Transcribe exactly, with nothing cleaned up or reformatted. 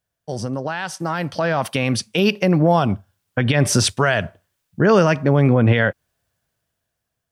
In the last nine playoff games, eight and one against the spread. Really like New England here.